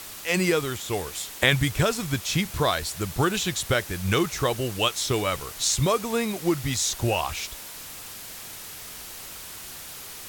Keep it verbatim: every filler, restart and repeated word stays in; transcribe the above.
any other source. And because of the cheap price, the British expected no trouble whatsoever. Smuggling would be squashed.